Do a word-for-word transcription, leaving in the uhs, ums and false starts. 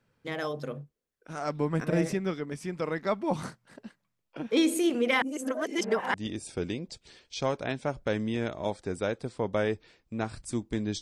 a otro. Ah, vos me A estás ver. diciendo que me siento recapo. Y sí, mira, Die ist verlinkt. Schaut einfach bei mir auf der Seite vorbei, nachtzug